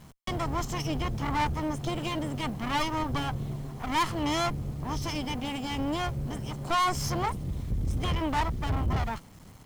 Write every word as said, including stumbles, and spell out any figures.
Енді осы үйде тұрғатымыз келген бізге бір ай болды. Рахмет, осы үйде бергеніне бізге қуанышымыз. Сіздердің барлықтарыңызға рахмет.